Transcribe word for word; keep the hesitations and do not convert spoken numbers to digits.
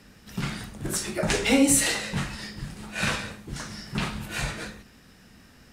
Let's pick up the pace.